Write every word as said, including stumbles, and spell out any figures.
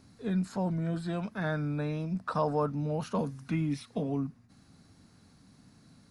Info Museum and name covered most of these old